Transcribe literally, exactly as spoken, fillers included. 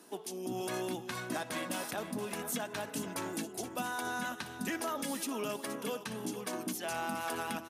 kapena chakulitsa katundu kuba ndimamuchula kutotulutsa